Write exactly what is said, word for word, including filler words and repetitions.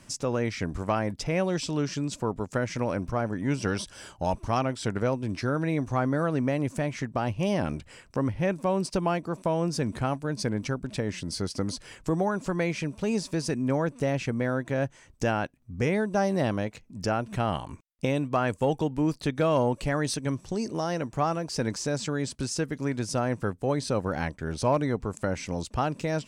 installation, provide tailored solutions for professional and private users. All products are developed in Germany and primarily manufactured by hand, from headphones to microphones and conference and interpretation systems. For more information, please visit north america dot beyerdynamic dot com. And by Vocal Booth To Go carries a complete line of products and accessories specifically designed for voiceover actors, audio professionals, podcast